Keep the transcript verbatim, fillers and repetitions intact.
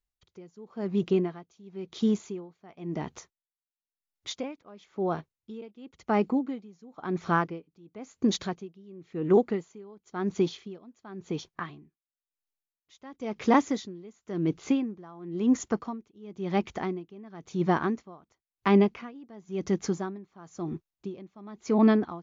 der Suche, wie generative Key S E O verändert. Stellt euch vor, ihr gebt bei Google die Suchanfrage "Die besten Strategien für Local S E O zwanzig vierundzwanzig" ein. Statt der klassischen Liste mit zehn blauen Links bekommt ihr direkt eine generative Antwort, eine K I-basierte Zusammenfassung, die Informationen aus